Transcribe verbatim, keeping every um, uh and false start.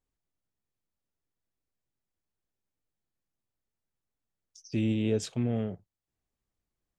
Sí, es como,